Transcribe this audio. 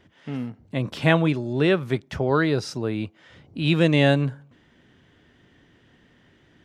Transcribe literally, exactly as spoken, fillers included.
Mm. And can we live victoriously even in